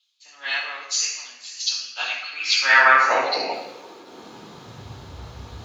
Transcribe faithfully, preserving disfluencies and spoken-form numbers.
and railroad signalling systems that increase railway safety.